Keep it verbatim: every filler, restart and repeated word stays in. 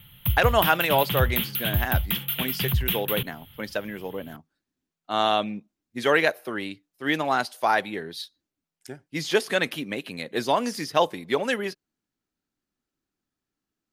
I don't know how many All-Star games he's going to have. He's twenty-six years old right now, twenty-seven years old right now. Um, he's already got three, three in the last five years. Yeah. He's just going to keep making it as long as he's healthy. The only reason